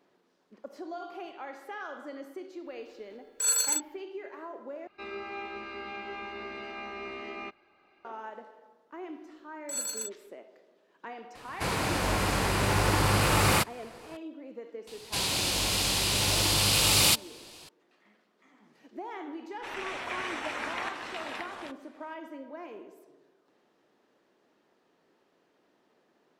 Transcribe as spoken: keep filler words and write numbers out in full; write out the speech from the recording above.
to locate ourselves in a situation and figure out where God, I am tired of being sick. I am tired of being sick. I am angry that this is happening. Then we just might find that God shows up in surprising ways.